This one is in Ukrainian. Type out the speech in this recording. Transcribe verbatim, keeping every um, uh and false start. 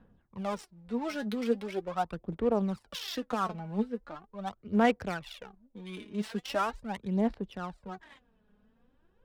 У нас дуже-дуже-дуже багата культура, у нас шикарна музика, вона найкраща. І, і сучасна, і не сучасна.